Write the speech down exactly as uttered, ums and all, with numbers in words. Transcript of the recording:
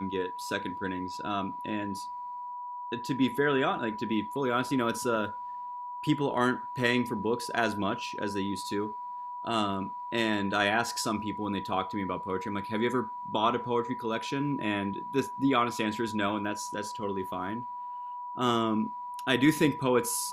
get second printings. Um, and to be fairly honest, like to be fully honest, you know, it's uh, people aren't paying for books as much as they used to. Um, and I ask some people when they talk to me about poetry, I'm like, have you ever bought a poetry collection? And this, the honest answer is no, and that's that's totally fine. Um, I do think poets